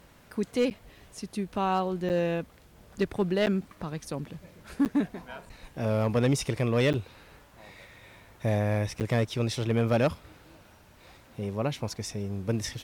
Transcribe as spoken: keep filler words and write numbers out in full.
écouter si tu parles de, de problèmes, par exemple. euh, un bon ami, c'est quelqu'un de loyal. Euh, c'est quelqu'un avec qui on échange les mêmes valeurs. Et voilà, je pense que c'est une bonne description.